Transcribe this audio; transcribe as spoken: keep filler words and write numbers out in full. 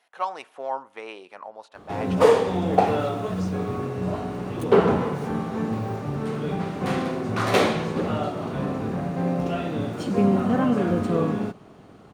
could only form vague and almost imaginable. 집에 있는 사람들도 저